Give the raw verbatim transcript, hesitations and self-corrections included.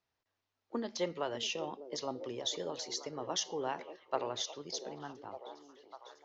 Un exemple d'això és l'ampliació del sistema vascular per a l'estudi experimental.